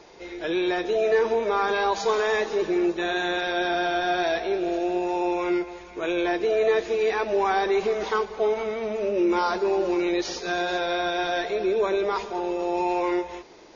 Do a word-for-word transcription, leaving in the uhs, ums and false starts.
الذين هم على صلاتهم دائمون والذين في أموالهم حق معلوم للسائل والمحروم